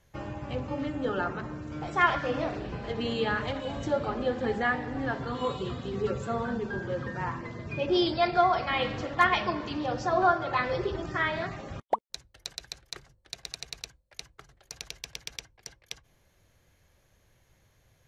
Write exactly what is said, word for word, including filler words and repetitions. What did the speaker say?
Em không biết nhiều lắm ạ. Tại sao lại thế nhỉ? Tại vì à, em cũng chưa có nhiều thời gian cũng như là cơ hội để tìm hiểu sâu hơn về cuộc đời của bà. Thế thì nhân cơ hội này, chúng ta hãy cùng tìm hiểu sâu hơn về bà Nguyễn Thị Minh Khai nhé.